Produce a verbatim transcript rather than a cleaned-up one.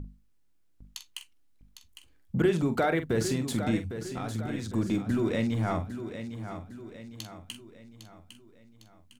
Breeze go carry person today, as breeze go dey blow anyhow.